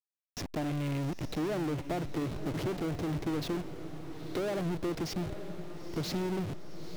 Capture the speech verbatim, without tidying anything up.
para estudiando parte, objeto de esta investigación, todas las hipótesis posibles